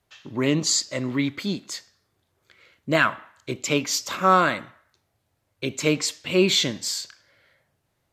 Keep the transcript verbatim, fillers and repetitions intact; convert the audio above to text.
Rinse and repeat. Now, it takes time. It takes patience.